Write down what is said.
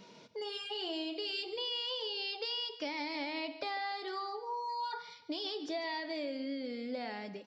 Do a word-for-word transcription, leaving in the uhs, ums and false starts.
ನೀಡಿ ನೀಡಿ ಕೆಟ್ಟರೂ ನಿಜವಿಲ್ಲದೆ